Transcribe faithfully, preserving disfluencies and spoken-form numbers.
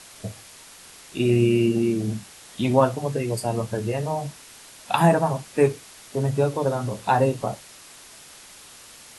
Y igual como te digo, o sea, los rellenos. Ah, hermano, te, te me estoy acordando, arepa.